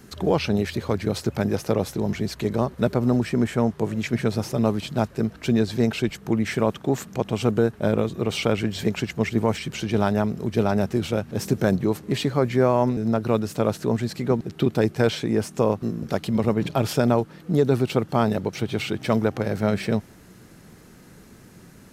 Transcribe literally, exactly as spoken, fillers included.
zgłoszeń, jeśli chodzi o stypendia starosty łomżyńskiego. Na pewno musimy się, powinniśmy się zastanowić nad tym, czy nie zwiększyć puli środków po to, żeby rozszerzyć, zwiększyć możliwości przydzielania, udzielania tychże stypendiów. Jeśli chodzi o nagrody starosty łomżyńskiego, tutaj też jest to taki, można powiedzieć, arsenał nie do wyczerpania, bo przecież ciągle pojawiają się